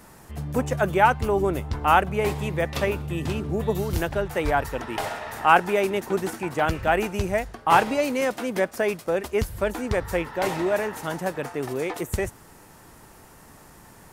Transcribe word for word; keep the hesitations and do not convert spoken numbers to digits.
कुछ अज्ञात लोगों ने आरबीआई की वेबसाइट की ही हूबहू नकल तैयार कर दी है। आरबीआई ने खुद इसकी जानकारी दी है। आरबीआई ने अपनी वेबसाइट पर इस फर्जी वेबसाइट का यूआरएल साझा करते हुए इससे